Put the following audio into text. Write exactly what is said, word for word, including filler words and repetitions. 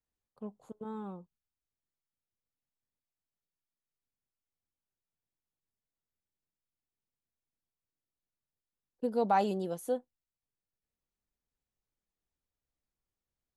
그렇구나. 그거 마이 유니버스?